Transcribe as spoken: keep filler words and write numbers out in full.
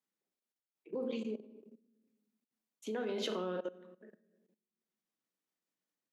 Obligé. Sinon, bien sûr, euh,